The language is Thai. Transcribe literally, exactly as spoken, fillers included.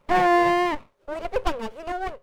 เอออุ้ยแล้วไปแต่งงานที่นู่น